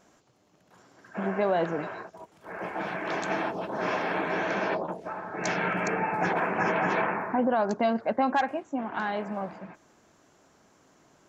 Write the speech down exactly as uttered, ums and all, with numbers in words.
de ver Wesley. Ai, droga, tem, tem um cara aqui em cima. Ah, esse moço.